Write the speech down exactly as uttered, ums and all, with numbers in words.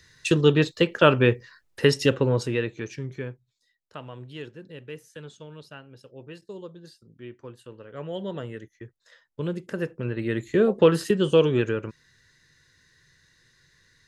üç yılda bir tekrar bir test yapılması gerekiyor. Çünkü tamam girdin. E beş sene sonra sen mesela obez de olabilirsin bir polis olarak ama olmaman gerekiyor. Buna dikkat etmeleri gerekiyor. Polisi de zor görüyorum.